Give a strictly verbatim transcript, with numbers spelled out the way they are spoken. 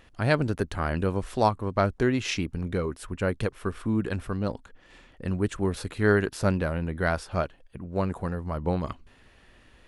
I happened at the time to have a flock of about thirty sheep and goats, which I kept for food and for milk, and which were secured at sundown in a grass hut at one corner of my boma.